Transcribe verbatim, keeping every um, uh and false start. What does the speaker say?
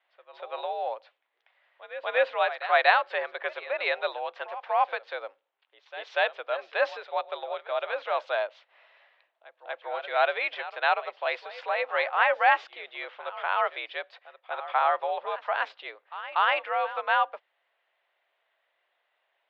to the Lord. When the Israelites cried out to him because of Midian, the Lord sent a prophet to them. He said to them, "This is what the Lord God of Israel says. I brought you out of Egypt and out of the place of slavery. I rescued you from the power of Egypt and the power of all who oppressed you. I drove them out before